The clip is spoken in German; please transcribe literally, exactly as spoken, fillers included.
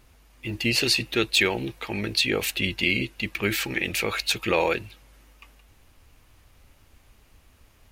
In dieser Situation kommen sie auf die Idee, die Prüfung einfach zu klauen.